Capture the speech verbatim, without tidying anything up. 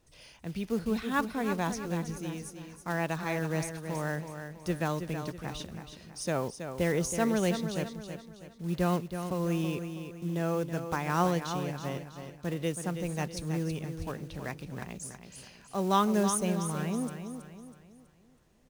And people who have cardiovascular disease are at a higher risk for developing depression. So there is some relationship. We don't fully know the biology of it, but it is something that's really important to recognize. Along those same lines,